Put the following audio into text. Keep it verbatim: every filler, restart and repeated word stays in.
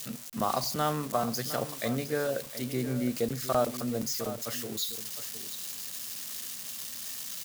Maßnahmen waren sicher auch einige, die gegen die Genfer Konvention verstoßen.